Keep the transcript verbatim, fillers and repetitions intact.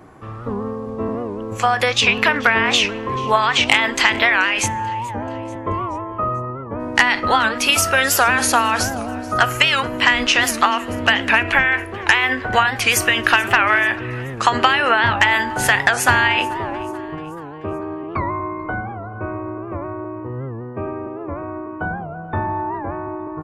For the chicken breast, wash and tenderize. Add one teaspoon soy sauce, a few pinches of black pepper, and one teaspoon corn flour. Combine well and set aside.